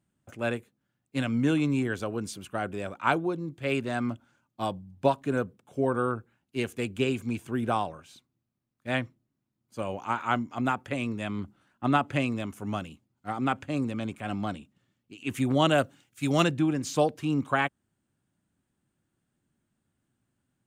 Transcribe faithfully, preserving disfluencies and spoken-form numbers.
Athletic. In a million years, I wouldn't subscribe to the Athletic. I wouldn't pay them a buck and a quarter if they gave me three dollars. Okay, so I, I'm I'm not paying them. I'm not paying them for money. I'm not paying them any kind of money. If you wanna, if you wanna do it in saltine crack.